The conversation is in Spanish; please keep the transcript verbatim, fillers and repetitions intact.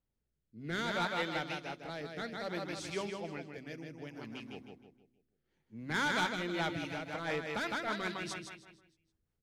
Nada en la vida trae tanta bendición como el tener un buen amigo. Nada en la vida trae tanta maldición